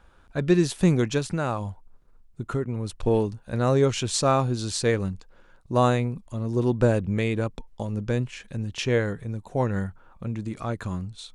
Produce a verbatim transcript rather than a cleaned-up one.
I bit his finger just now." The curtain was pulled, and Alyosha saw his assailant lying on a little bed made up on the bench and the chair in the corner under the icons.